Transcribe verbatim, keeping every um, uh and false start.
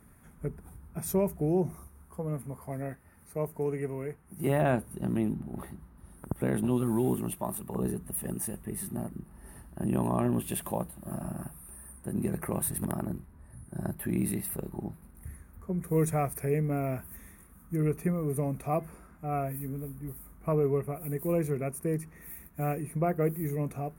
But a soft goal coming in from a corner, soft goal to give away. Yeah, I mean, the players know their roles and responsibilities at defend set pieces and that. And, and young Aaron was just caught, uh, didn't get across his man, and uh, too easy for the goal. Come towards half time, uh, you were a team that was on top. Uh, you, you probably would have an equaliser at that stage. Uh, you come back out, you were on top.